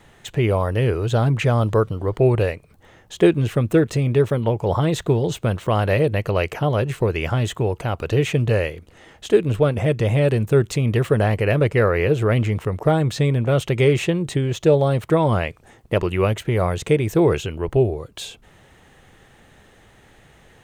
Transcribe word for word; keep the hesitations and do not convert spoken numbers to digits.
X P R News, I'm John Burton reporting. Students from thirteen different local high schools spent Friday at Nicolet College for the High School Competition Day. Students went head-to-head in thirteen different academic areas, ranging from crime scene investigation to still-life drawing. W X P R's Katie Thorson reports.